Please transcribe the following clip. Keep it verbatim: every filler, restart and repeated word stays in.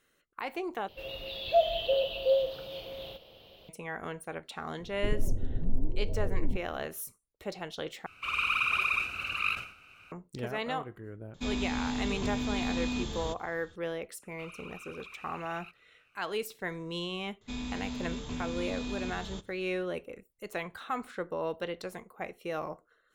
I think that our own set of challenges, it doesn't feel as potentially tra- yeah, I know, I would agree with that. Well, yeah, I mean, definitely other people are really experiencing this as a trauma. At least for me, and I can probably I would imagine for you, like it, it's uncomfortable, but it doesn't quite feel